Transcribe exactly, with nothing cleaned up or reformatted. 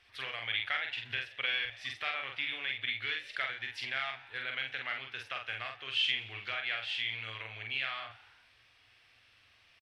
americane, ci despre sistarea rotirii unei brigăzi care deținea elemente în mai multe state NATO, și în Bulgaria și în România.